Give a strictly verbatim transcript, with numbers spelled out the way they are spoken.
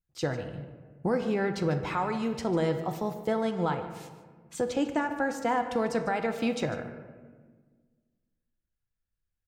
journey. We're here to empower you to live a fulfilling life. So take that first step towards a brighter future.